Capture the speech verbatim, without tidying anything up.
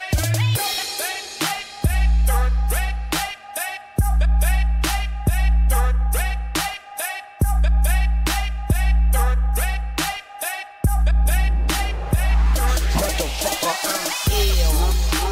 Motherfucker, I'm ill.